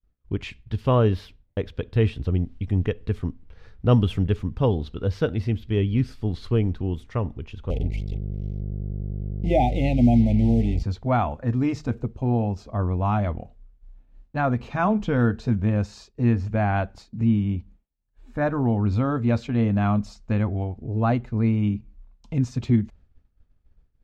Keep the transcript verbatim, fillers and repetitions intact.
which defies expectations. I mean, you can get different numbers from different polls, but there certainly seems to be a youthful swing towards Trump, which is quite interesting. Yeah, and among minorities as well, at least if the polls are reliable. Now, the counter to this is that the Federal Reserve yesterday announced that it will likely institute